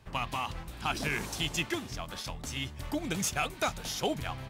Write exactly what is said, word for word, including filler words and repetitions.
爸爸，它是体积更小的手机，功能强大的手表。